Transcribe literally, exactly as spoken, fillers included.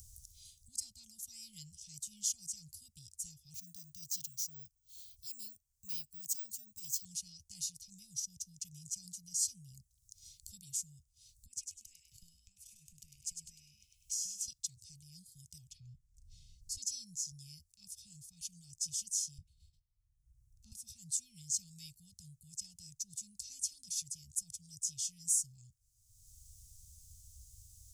五角大楼发言人海军少将科比在华盛顿对记者说，一名美国将军被枪杀，但是他没有说出这名将军的姓名。科比说，国际部队和阿富汗部队将对袭击展开联合调查。最近几年，阿富汗发生了几十起阿富汗军人向美国等国家的驻军开枪的事件，造成了几十人死亡。